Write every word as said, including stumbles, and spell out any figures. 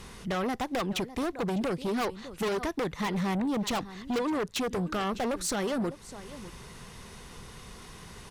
Đó là tác động trực tiếp của biến đổi khí hậu với các đợt hạn hán nghiêm trọng, lũ lụt chưa từng có và lốc xoáy ở một